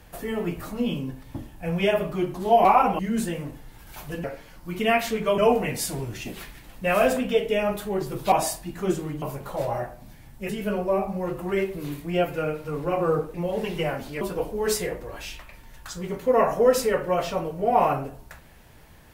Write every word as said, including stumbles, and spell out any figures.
fairly clean, and we have a good gloss bottom using the, we can actually go no rinse solution. Now as we get down towards the bust, because we're of the car, it's even a lot more grit, and we have the, the rubber molding down here to the horsehair brush. So we can put our horsehair brush on the wand